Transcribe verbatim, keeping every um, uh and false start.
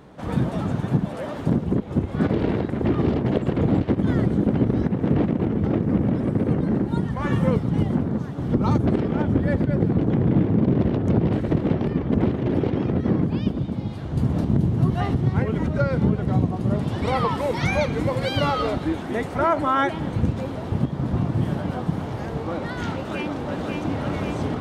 Ik vraag maar.